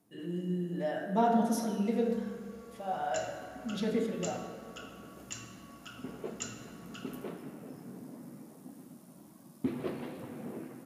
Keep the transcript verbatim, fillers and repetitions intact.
ال- بعد ما تصل الليفل ده فمش هتفرق بقى.